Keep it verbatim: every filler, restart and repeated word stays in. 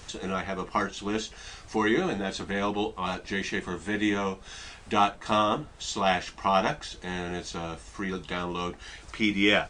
And I have a parts list for you, and that's available at j schaefer video dot com slash products, and it's a free download P D F.